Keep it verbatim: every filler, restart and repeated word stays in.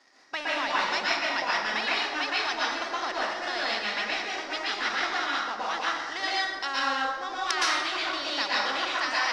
ไปปล่อยไม่ไปปล่อยมันไม่ไม่ไม่ควรที่จะเปิดเลยไงไม่ไม่ไม่สามารถที่จะมาบอกว่าเรื่องเอ่อเมื่อวานนี่นี่แต่ว่าไม่จะ